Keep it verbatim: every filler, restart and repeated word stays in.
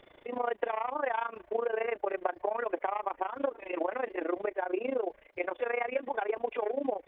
de trabajo ya pude ver por el balcón lo que estaba pasando, que bueno, el derrumbe que ha habido, que no se veía bien porque había mucho humo